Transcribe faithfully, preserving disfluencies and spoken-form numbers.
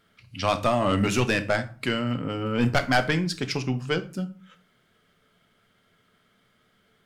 J'entends euh, mesure d'impact. Euh, impact mapping, c'est quelque chose que vous faites?